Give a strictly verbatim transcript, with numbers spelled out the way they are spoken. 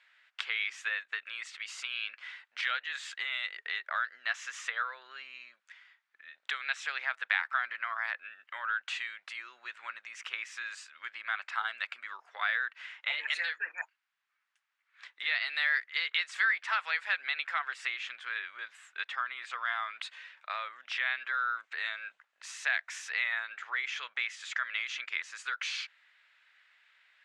case that, that needs to be seen. Judges uh, aren't necessarily... don't necessarily have the background in order to deal with one of these cases with the amount of time that can be required. And, and yeah, and there it, it's very tough. Like, I've had many conversations with, with attorneys around uh, gender and sex and racial-based discrimination cases. They're